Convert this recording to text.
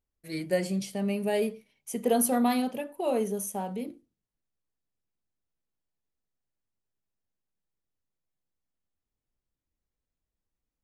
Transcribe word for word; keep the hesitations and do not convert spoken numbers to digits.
vida, a gente também vai se transformar em outra coisa, sabe?